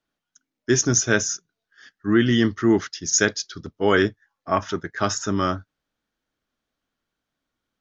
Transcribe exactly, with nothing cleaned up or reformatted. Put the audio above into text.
"Business has really improved," he said to the boy after the customer